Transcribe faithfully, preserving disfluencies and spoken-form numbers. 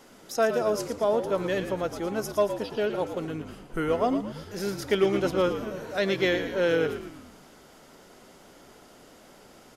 Seite ausgebaut. Wir haben mehr Informationen jetzt draufgestellt, auch von den Hörern. Es ist uns gelungen, dass wir einige äh,